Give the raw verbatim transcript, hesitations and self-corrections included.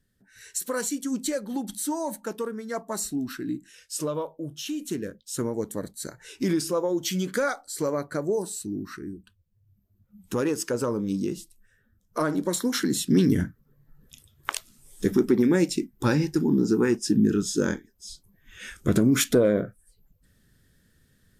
Спросите у тех глупцов, которые меня послушали, слова учителя, самого Творца, или слова ученика, слова кого слушают. Творец сказал им не есть, а они послушались меня. Так вы понимаете, поэтому он называется мерзавец. Потому что